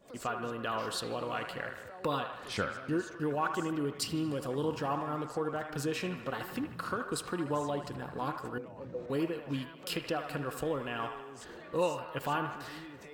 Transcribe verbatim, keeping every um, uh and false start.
five million dollars, so what do I care? But sure, you're you're walking into a team with a little drama around the quarterback position, but I think Kirk was pretty well liked in that locker room. The way that we kicked out Kendra Fuller now, oh, if I'm